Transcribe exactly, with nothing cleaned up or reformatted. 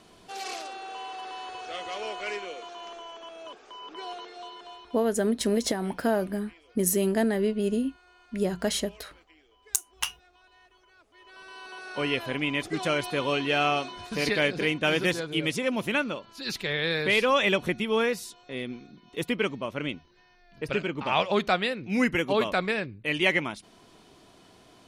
kubabazamo kimwe cya mukaga ni zingana bibiri bya kashatu. Oye, Fermín, he escuchado este gol ya cerca de treinta veces y me sigue emocionando. Sí, es que es... Pero el objetivo es... Eh, estoy preocupado, Fermín. Estoy Pero, preocupado. Hoy también. Muy preocupado. Hoy también. El día que más.